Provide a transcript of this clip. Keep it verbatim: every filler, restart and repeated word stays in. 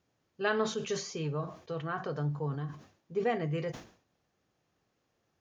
L'anno successivo, tornato ad Ancona, divenne direttore